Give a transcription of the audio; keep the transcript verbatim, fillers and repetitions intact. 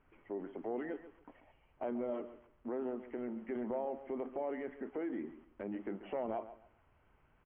So we'll be supporting it. And uh, residents can get involved for the fight against graffiti. And you can sign up